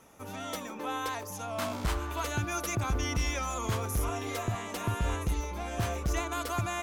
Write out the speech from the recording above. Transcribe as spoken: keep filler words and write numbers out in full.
Feeling vibes up for your music and videos.